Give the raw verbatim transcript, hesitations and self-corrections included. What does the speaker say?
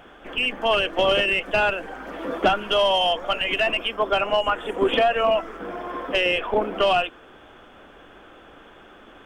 Equipo de poder estar dando con el gran equipo que armó Maxi Puyaro eh, junto al